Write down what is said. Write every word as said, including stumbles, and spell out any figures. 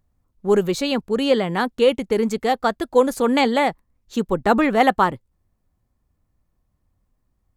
ஒரு விஷயம் புரியலன்னா கேட்டு தெரிஞ்சுக்க கத்துக்கோன்னு சொன்னேன்ல, இப்போ டபுள் வேல பாரு.